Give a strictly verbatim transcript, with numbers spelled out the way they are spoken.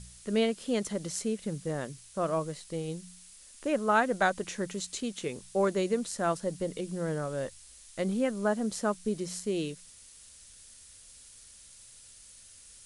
The Manichaeans had deceived him then, thought Augustine. They had lied about the Church's teaching, or they themselves had been ignorant of it, and he had let himself be deceived.